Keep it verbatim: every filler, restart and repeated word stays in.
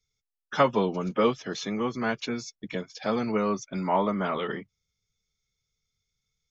Covell won both her singles matches against Helen Wills and Molla Mallory.